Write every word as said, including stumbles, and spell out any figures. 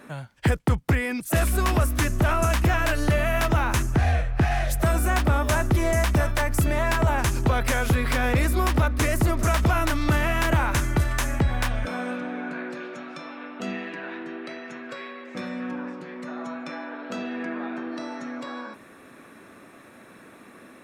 а. Эту принцессу воспитала королева. Что за повадки, это так смело? Покажи харизму под песню про Панамера.